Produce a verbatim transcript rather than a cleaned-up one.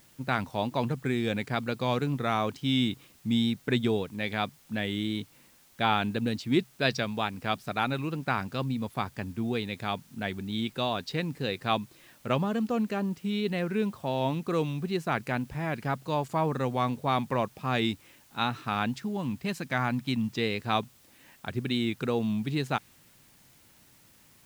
ต่างๆของกองทัพเรือนะครับแล้วก็เรื่องราวที่มีประโยชน์นะครับในการดำเนินชีวิตประจำวันครับสาระน่ารู้ต่างๆก็มีมาฝากกันด้วยนะครับในวันนี้ก็เช่นเคยครับเรามาเริ่มต้นกันที่ในเรื่องของกรมวิทยาศาสตร์การแพทย์ครับก็เฝ้าระวังความปลอดภัยอาหารช่วงเทศกาลกินเจครับอธิบดีกรมวิทยาศาสตร์